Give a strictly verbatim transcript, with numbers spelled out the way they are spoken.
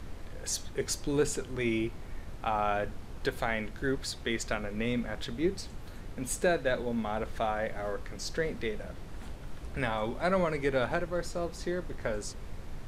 explicitly uh, defined groups based on a name attribute. Instead, that will modify our constraint data. Now, I don't want to get ahead of ourselves here because